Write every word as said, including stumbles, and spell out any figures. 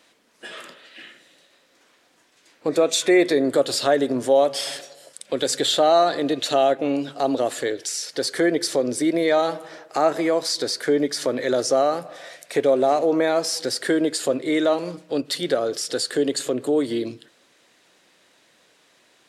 Und dort steht in Gottes heiligem Wort: Und es geschah in den Tagen Amraphels, des Königs von Sinea, Ariochs, des Königs von Elasar, Kedorlaomers, des Königs von Elam und Tidals, des Königs von Gojim,